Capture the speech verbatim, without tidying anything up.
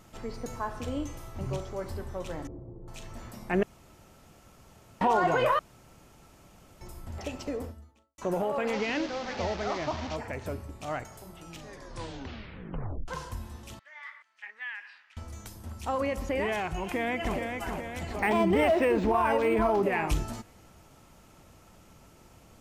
increase capacity and go towards their program. And then hold on. Take two. So the whole thing again? The whole thing again. Okay, so, all right. Oh, we have to say that? Yeah, okay, okay, okay. And, and this is why we hold down.